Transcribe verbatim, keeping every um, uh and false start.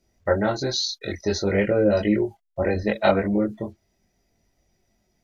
Farnaces, el tesorero de Darío, parece haber muerto.